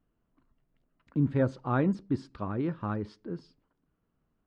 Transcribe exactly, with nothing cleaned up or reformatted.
In Vers eins bis drei heißt es: